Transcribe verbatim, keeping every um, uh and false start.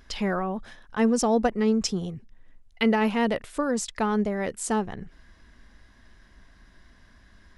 Terrell, I was all but nineteen, and I had at first gone there at seven.